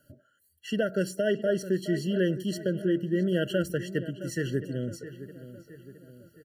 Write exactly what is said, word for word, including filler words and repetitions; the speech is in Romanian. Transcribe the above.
Și dacă stai paisprezece zile închis pentru epidemia aceasta și te plictisești de tine însă.